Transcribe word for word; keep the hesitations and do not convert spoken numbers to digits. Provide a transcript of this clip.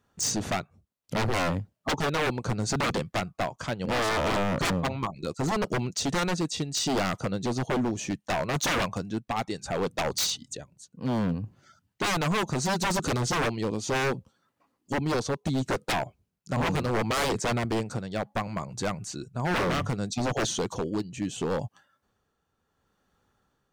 吃饭。OK OK， 那我们可能是六点半到，看有没有可以帮忙的。可是呢，我们其他那些亲戚啊，可能就是会陆续到，那最晚可能就是八点才会到齐这样子。嗯，对。然后可是就是可能是我们有的时候，我们有时候第一个到。然后可能我妈也在那边，可能要帮忙这样子。然后我妈可能就是会随口问一句说：“